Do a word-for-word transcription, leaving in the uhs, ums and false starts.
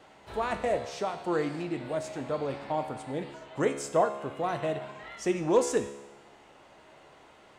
Flathead shot for a needed Western double A conference win. Great start for Flathead. Sadie Wilson